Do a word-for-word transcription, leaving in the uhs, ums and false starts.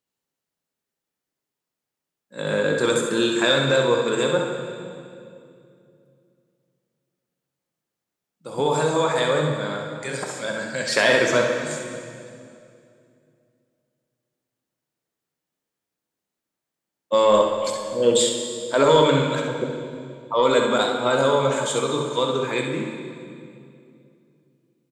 آه، طب بس الحيوان ده هو في الغابة؟ ده هو هل هو حيوان ما كده انا مش عارف انا. اه ماشي. هل هو من هقول لك بقى، هل هو من الحشرات والقوارض والحاجات دي؟